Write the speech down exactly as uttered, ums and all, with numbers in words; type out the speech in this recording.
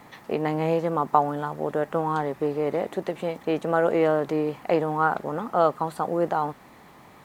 ဒီနိုင်ငံရေးထဲမှာပါဝင်လာဖို့အတွက်တွန်းအားတွေပေးခဲ့တယ်အထူးသဖြင့်ဒီကျမတို့ A L D အဲ့တုန်းကပေါ့နော်အဲခေါင်းဆောင်ဦးဝေတောင်